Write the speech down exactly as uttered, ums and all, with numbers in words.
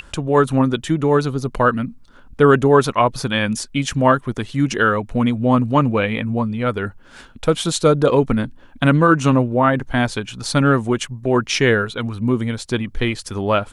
towards one of the two doors of his apartment. There were doors at opposite ends, each marked with a huge arrow pointing one one way and one the other. Touched the stud to open it, and emerged on a wide passage, the center of which bore chairs and was moving at a steady pace to the left.